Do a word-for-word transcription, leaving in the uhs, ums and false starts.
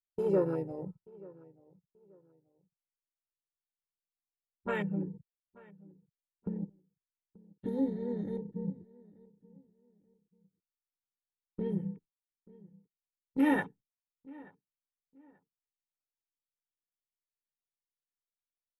いいじゃないの。はいはい。うん。うんうんうんうん。うん。ねえ。